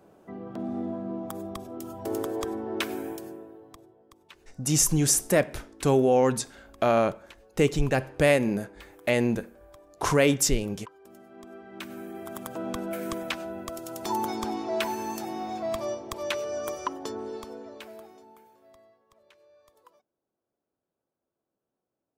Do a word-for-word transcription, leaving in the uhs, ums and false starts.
This new step towards uh, taking that pen and creating.